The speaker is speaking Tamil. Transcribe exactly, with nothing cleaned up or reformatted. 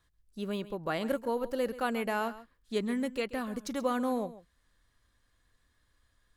இவன் இப்போ பயங்கர கோவத்துல இருக்கானேடா, என்னன்னு கேட்டா அடிச்சிடுவானோ?